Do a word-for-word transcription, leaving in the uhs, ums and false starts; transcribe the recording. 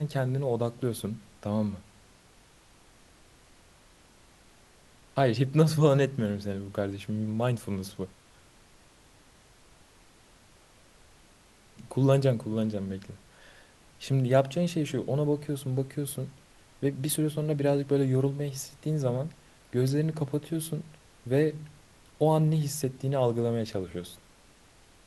kendini odaklıyorsun, tamam mı? Hayır, hipnoz falan etmiyorum seni bu kardeşim. Mindfulness bu. Kullanacaksın kullanacaksın, bekle. Şimdi yapacağın şey şu: ona bakıyorsun bakıyorsun ve bir süre sonra birazcık böyle yorulmayı hissettiğin zaman gözlerini kapatıyorsun ve o an ne hissettiğini algılamaya çalışıyorsun.